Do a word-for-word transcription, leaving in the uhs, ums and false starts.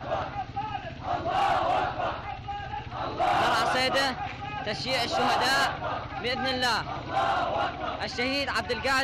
درع صيده تشييع الشهداء بإذن الله. الشهيد عبد القادر